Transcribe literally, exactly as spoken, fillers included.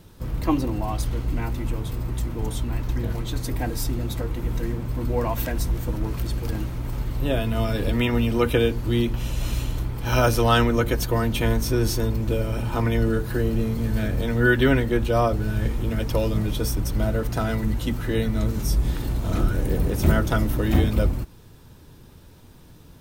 Comes in a loss, but Matthew Joseph with two goals tonight, three yeah. points, just to kind of see him start to get the reward offensively for the work he's put in. Yeah, no, I, I mean, when you look at it, we, uh, as a line, we look at scoring chances and uh, how many we were creating, and, I, and we were doing a good job. And I, you know, I told him it's just it's a matter of time. When you keep creating those, it's, uh, it's a matter of time before you end up